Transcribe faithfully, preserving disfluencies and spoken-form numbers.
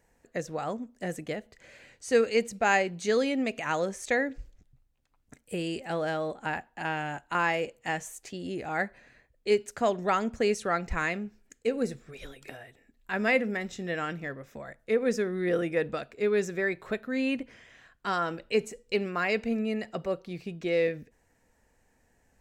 as well as a gift. So it's by Jillian McAllister, A L L I S T E R. It's called Wrong Place, Wrong Time. It was really good. I might have mentioned it on here before. It was a really good book. It was a very quick read. Um, it's, in my opinion, a book you could give